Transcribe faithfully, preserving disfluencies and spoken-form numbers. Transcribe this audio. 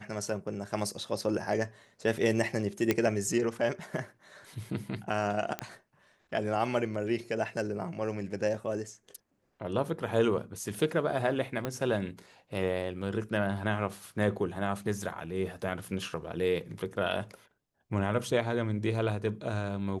احنا مثلا كنا خمس اشخاص ولا حاجه، شايف ايه ان احنا نبتدي كده من الزيرو، فاهم؟ آه يعني نعمر المريخ كده، احنا اللي نعمره من البدايه خالص. والله فكرة حلوة، بس الفكرة بقى هل احنا مثلا آه، المريخ ده هنعرف ناكل، هنعرف نزرع عليه، هنعرف نشرب عليه؟ الفكرة ما نعرفش اي حاجة من دي، هل هتبقى